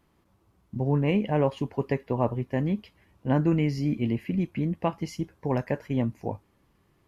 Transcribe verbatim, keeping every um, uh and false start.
Brunei, alors sous protectorat britannique, l'Indonésie et les Philippines participent pour la quatrième fois.